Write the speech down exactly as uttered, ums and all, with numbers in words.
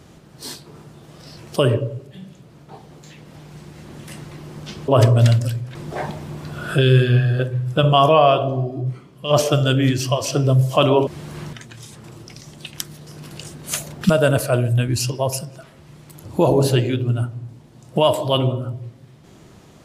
طيب والله ما ندري. لما أرادوا غسل النبي صلى الله عليه وسلم قالوا ماذا نفعل بالنبي صلى الله عليه وسلم وهو سيدنا وأفضلنا؟